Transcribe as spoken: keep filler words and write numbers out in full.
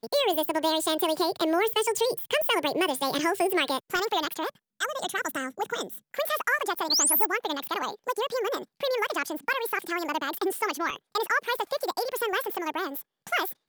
Irresistible berry chantilly cake and more special treats. Come celebrate Mother's Day at Whole Foods Market. Planning for your next trip? Elevate your travel style with Quince. Quince has all the jet-setting essentials you'll want for your next getaway, like European linen, premium luggage options, buttery soft Italian leather bags, and so much more. And it's all priced at fifty to eighty percent less than similar brands. Plus,